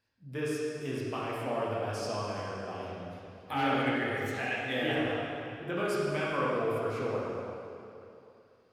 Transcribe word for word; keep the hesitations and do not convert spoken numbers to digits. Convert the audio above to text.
This is by far the best song I heard by him. You I know? would agree with that. Yeah. Yeah. The most memorable for sure.